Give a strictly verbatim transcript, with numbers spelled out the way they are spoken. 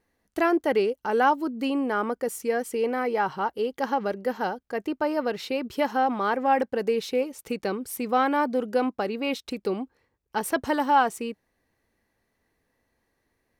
अत्रान्तरे, अलावुद्दीन् नामकस्य सेनायाः एकः वर्गः कतिपयवर्षेभ्यः मार्वाड् प्रदेशे स्थितं सिवाना दुर्गं परिवेष्टितुम् असफलः आसीत्।